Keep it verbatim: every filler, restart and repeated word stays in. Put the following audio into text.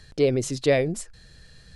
Dear Missus Jones,